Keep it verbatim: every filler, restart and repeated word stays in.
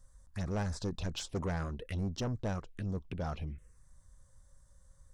At last it touched the ground, and he jumped out and looked about him.